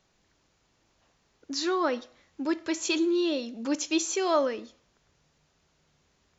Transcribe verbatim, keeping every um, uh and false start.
джой будь посильней будь веселой